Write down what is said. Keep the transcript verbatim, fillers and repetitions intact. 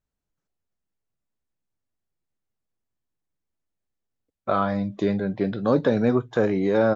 Ah, entiendo, entiendo. No, y también me gustaría